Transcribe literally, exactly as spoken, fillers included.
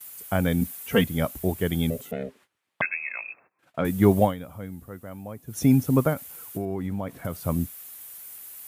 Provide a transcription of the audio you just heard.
and then trading up or getting into. I mean, your Wine at Home program might have seen some of that, or you might have some